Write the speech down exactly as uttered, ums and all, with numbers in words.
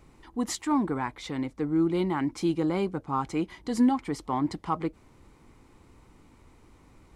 with stronger action if the ruling Antigua Labour Party does not respond to public